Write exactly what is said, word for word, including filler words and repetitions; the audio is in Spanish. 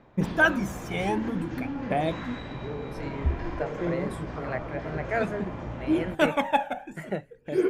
¿Me estás diciendo, Yucatec? Sí, estás preso en la, en la cárcel de tu mente.